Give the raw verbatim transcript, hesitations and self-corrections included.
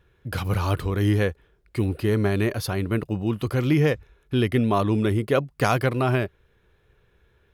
گھبراہٹ ہو رہی ہے کیونکہ میں نے اسائنمنٹ قبول تو کر لی ہے لیکن معلوم نہیں کہ اب کیا کرنا ہے۔